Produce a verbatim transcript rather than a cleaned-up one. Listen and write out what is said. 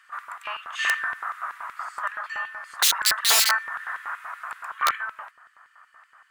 seventeen, start.